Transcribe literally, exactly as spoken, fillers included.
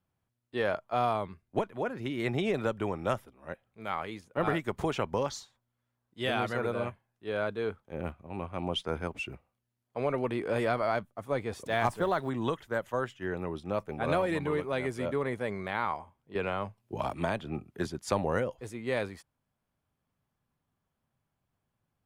Yeah. Um, what What did he – and he ended up doing nothing, right? No, he's – Remember I, he could push a bus? Yeah, I remember that. that. Yeah, I do. Yeah, I don't know how much that helps you. I wonder what he. I, I, I feel like his stats. I feel are, like we looked that first year and there was nothing. I know I he didn't do it. Like, is he that. doing anything now? You know. Well, I imagine. Is it somewhere else? Is he? Yeah. Is he?